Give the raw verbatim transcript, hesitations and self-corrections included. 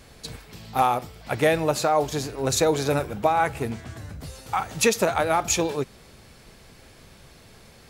Uh, again, Lascelles is, Lascelles is in at the back, and uh, just a, an absolutely